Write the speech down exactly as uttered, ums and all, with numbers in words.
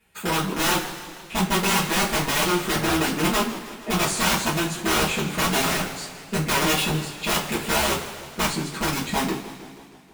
For like people don't bread and water for daily living, and a source of inspiration for their acts. In Galatians chapter five, verses twenty-two.